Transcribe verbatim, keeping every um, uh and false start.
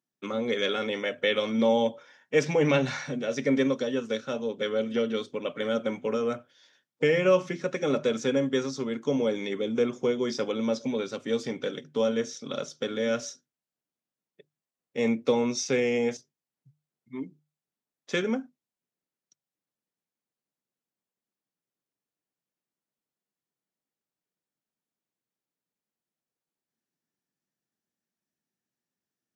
manga y del anime, pero no, es muy mala, así que entiendo que hayas dejado de ver JoJo's por la primera temporada. Pero fíjate que en la tercera empieza a subir como el nivel del juego y se vuelven más como desafíos intelectuales las peleas. Entonces, ujú. Sí, dime.